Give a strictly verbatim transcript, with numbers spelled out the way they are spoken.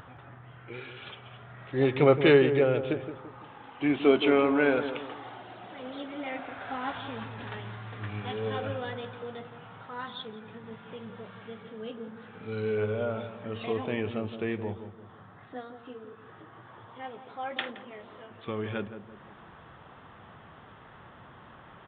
You gotta come up here, you gotta do so at your own risk. And even there's a caution sign. That's yeah. probably why they told us caution, because this thing this wiggles. Yeah, this whole thing is unstable. So if you have a party in here, so. So we had.